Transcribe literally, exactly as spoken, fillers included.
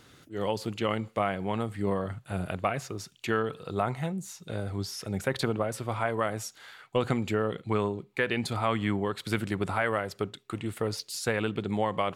We are also joined by one of your uh, advisors, Jur Langhans, uh, who's an executive advisor for Highrise. Welcome, Jur. We'll get into how you work specifically with Highrise, but could you first say a little bit more about